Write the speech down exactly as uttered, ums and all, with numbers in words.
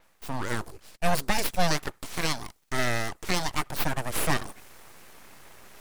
forever. It was basically like a pilot, uh, pilot episode of a show.